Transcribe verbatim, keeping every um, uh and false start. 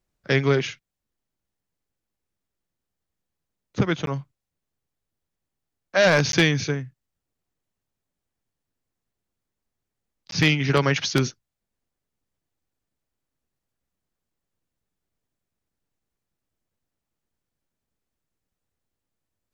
Em inglês. Sabia disso ou não? É, sim, sim. Sim, geralmente precisa.